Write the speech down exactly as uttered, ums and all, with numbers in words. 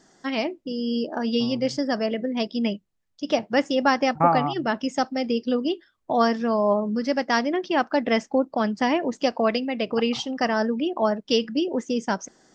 है कि अ, ये ये हाँ डिशेस अवेलेबल है कि नहीं। ठीक है, बस ये बातें आपको करनी है, हाँ बाकी सब मैं देख लूंगी। और अ, मुझे बता देना कि आपका ड्रेस कोड कौन सा है, उसके अकॉर्डिंग मैं डेकोरेशन करा लूंगी और केक भी उसी हिसाब से।